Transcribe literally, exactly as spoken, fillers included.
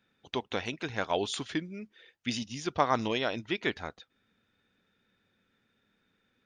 Doktor Henkel herauszufinden, wie sich diese Paranoia entwickelt hat.